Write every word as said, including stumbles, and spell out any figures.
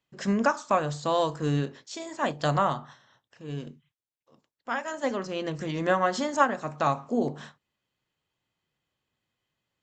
금각사였어. 그 신사 있잖아. 그 빨간색으로 돼 있는 그 유명한 신사를 갔다 왔고,